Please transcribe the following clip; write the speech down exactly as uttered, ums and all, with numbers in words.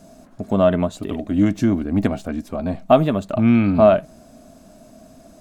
行われまして、ちょっと僕 YouTube で見てました実はね。あ、見てました、うん、はい。